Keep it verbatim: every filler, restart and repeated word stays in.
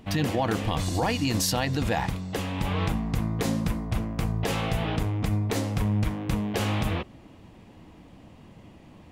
built-in water pump right inside the vac.